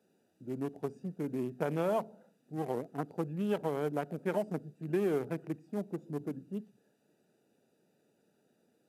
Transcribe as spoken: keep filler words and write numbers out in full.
de notre site des tanneurs pour euh, introduire euh, la conférence intitulée euh, « Réflexion cosmopolitique ».